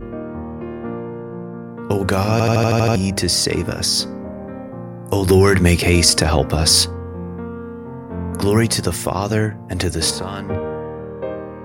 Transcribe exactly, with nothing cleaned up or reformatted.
O God, need to save us. O Lord, make haste to help us. Glory to the Father, and to the Son,